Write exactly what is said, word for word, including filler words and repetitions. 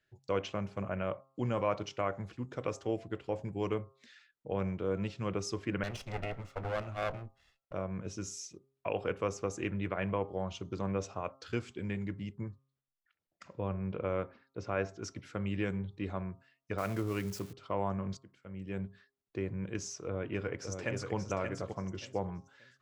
Deutschland von einer unerwartet starken Flutkatastrophe getroffen wurde. Und äh, nicht nur, dass so viele Menschen ihr Leben verloren haben, ähm, es ist auch etwas, was eben die Weinbaubranche besonders hart trifft in den Gebieten. Und äh, das heißt, es gibt Familien, die haben ihre Angehörigen zu betrauern, und es gibt Familien, denen ist äh, ihre Existenzgrundlage äh, ihre Existenz- davon geschwommen.